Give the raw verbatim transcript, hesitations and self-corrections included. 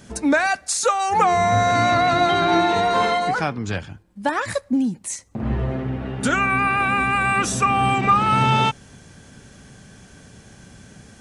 Met zomer. Ik ga het hem zeggen. Waag het niet. De zomer.